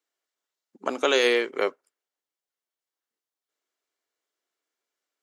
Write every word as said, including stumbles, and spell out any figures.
มันก็เลยแบบ